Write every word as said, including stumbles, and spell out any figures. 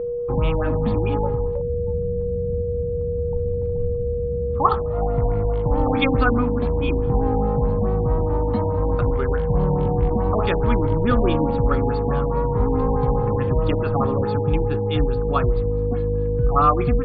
What? What games I move with Steve? That's weird. Okay, so we really need to bring this down. And just get this out of the way so we can use this in this twice. Uh, we can